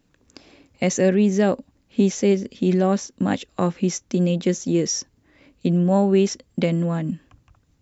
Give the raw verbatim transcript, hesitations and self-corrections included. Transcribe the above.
as a result he says he lost much of his teenagers years in more ways than one